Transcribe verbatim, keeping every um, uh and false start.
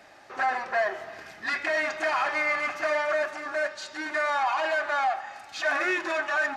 لكي تعلي لثورة مجدنا علما شهيد أنت